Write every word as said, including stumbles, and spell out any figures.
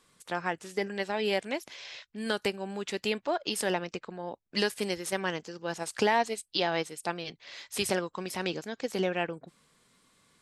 trabajar desde lunes a viernes, no tengo mucho tiempo y solamente como los fines de semana, entonces voy a esas clases y a veces también, si salgo con mis amigos, ¿no? Que celebrar un